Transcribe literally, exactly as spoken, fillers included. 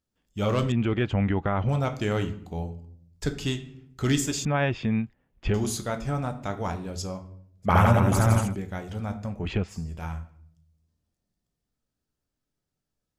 여러 민족의 종교가 혼합되어 있고 특히 그리스 신화의 신 제우스가 태어났다고 알려져 많은 우상 숭배가 일어났던 곳이었습니다.